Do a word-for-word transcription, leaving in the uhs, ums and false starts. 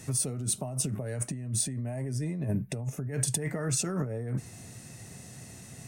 This episode is sponsored by F D M C Magazine, and don't forget to take our survey.